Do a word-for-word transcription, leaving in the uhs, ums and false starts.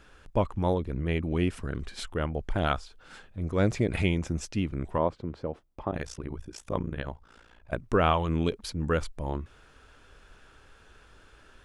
Buck Mulligan made way for him to scramble past, and glancing at Haines and Stephen, crossed himself piously with his thumbnail at brow and lips and breastbone.